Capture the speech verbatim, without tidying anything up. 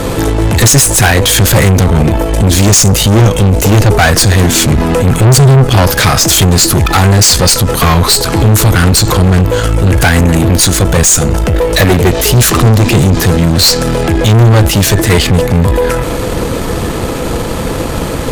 Es ist Zeit für Veränderung und wir sind hier, um dir dabei zu helfen. In unserem Podcast findest du alles, was du brauchst, um voranzukommen und dein Leben zu verbessern. Erlebe tiefgründige Interviews, innovative Techniken